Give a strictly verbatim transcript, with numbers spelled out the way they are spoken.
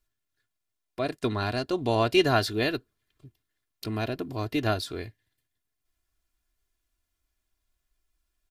पर तुम्हारा तो बहुत ही धांसू है यार। तुम्हारा तो बहुत ही धांसू है।